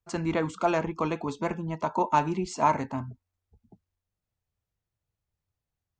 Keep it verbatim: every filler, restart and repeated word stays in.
hartzen dira Euskal Herriko leku ezberdinetako agiri zaharretan.